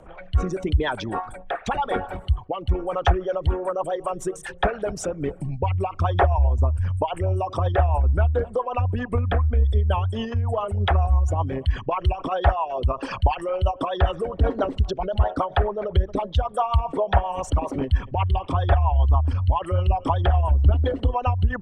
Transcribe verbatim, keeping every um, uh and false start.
Since you think me a joke, follow me. One, two, one, a three, and a four, and a five, and six. Tell them say me bad like a yours, bad like a yours. Me them governor people put me in a E one class, and me bad like a yours, bad like a yours. Lieutenant switch up on the microphone and a bit and jog off from mask, cause me bad like a yours, bad like a yours. Me them governor people.